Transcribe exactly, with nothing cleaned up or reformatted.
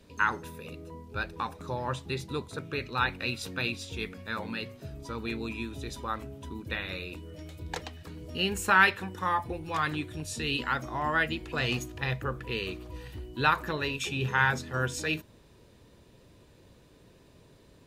outfit. But of course this looks a bit like a spaceship helmet, so we will use this one today. Inside compartment one, you can see I've already placed Peppa Pig. Luckily she has her safe